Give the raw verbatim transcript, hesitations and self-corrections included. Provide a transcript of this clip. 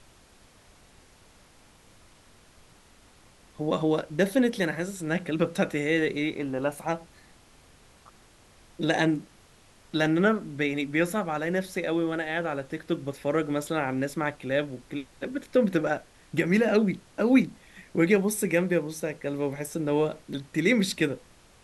هو هو ديفينتلي انا حاسس انها الكلبه بتاعتي هي ايه اللي لاسعه. لان لان انا ب- يعني بيصعب عليا نفسي قوي وانا قاعد على تيك توك بتفرج مثلا على الناس مع الكلاب، والكلاب بتاعتهم بتبقى جميله قوي قوي، واجي ابص جنبي ابص على الكلبه وبحس ان هو انت ليه مش كده؟